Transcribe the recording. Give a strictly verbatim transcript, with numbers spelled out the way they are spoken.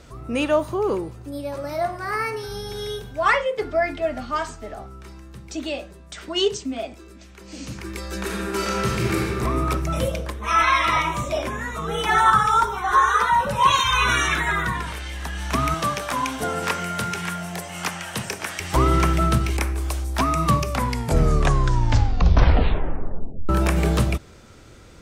Need a who? Need a little money. Why did the bird go to the hospital? To get treatment. Action! We all fall down!